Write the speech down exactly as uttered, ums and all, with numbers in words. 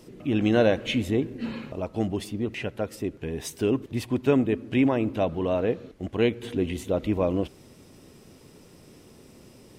Eliminarea accizei la combustibil și a taxei pe stâlp. Discutăm de prima intabulare, un proiect legislativ al nostru.